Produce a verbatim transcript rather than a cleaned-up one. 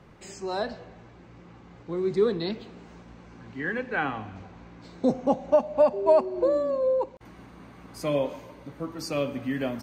Sled. What are we doing, Nick? We're gearing it down. So the purpose of the gear down